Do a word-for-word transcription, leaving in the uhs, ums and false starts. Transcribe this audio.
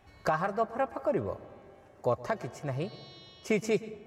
କାହାର ଦଫା ରଫା କରିବ? କଥା କିଛି ନାହିଁ। ଛି ଛି।